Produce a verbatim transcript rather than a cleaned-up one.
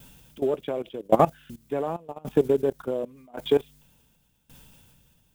orice altceva. De la an la an se vede că acest